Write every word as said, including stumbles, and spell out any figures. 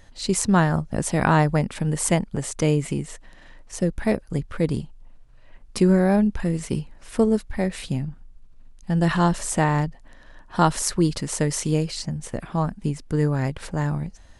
She smiled as her eye went from the scentless daisies, so perfectly pretty, to her own posy, full of perfume, and the half-sad, half-sweet associations that haunt these blue-eyed flowers.